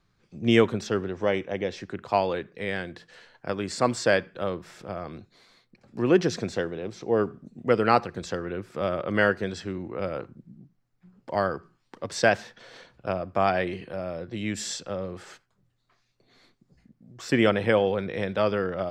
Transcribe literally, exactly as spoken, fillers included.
neoconservative right, I guess you could call it, and at least some set of um, religious conservatives, or whether or not they're conservative, uh, Americans who uh, are upset uh, by uh, the use of City on a Hill and, and other uh,